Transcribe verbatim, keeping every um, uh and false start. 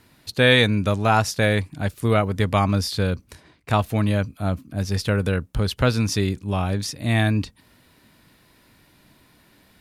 day and the last day I flew out with the Obamas to California uh, as they started their post-presidency lives. And